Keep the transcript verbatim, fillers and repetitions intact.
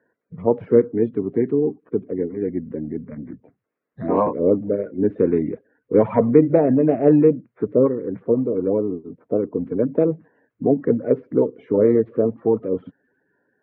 نحط شوية ميشد بوتيتو بتبقى جميلة جدا جدا جدا، يعني اه بتبقى وجبة مثالية. ولو حبيت بقى إن أنا أقلب فطار الفندق اللي هو الفطار الكونتيننتال، ممكن أسلق شوية فرانكفورت أو